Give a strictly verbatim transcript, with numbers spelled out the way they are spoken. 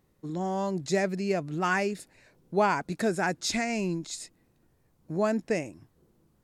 longevity of life. Why? Because I changed one thing.